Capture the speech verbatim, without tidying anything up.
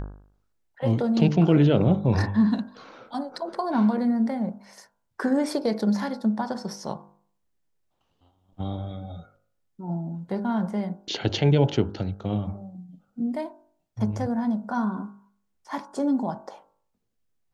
어, 그랬더니 통풍 그, 걸리지 않아? 어. 아니, 통풍은 안 걸리는데 그 시기에 좀 살이 좀 빠졌었어. 아, 어, 내가 이제, 잘 챙겨 먹지 못하니까. 어, 근데 음, 재택을 하니까 살이 찌는 것 같아.